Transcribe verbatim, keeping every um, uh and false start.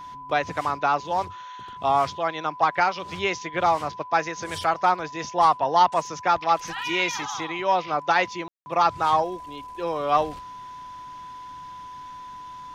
Байте команда Озон. А, что они нам покажут? Есть игра у нас под позициями Шарта, но здесь Лапа. Лапа с СК двадцать десять. Серьезно, дайте ему обратно аук. Не... Ой, аук.